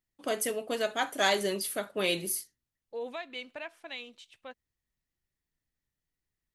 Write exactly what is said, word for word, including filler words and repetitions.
Pode ser alguma coisa pra trás antes de ficar com eles. Ou vai bem pra frente, tipo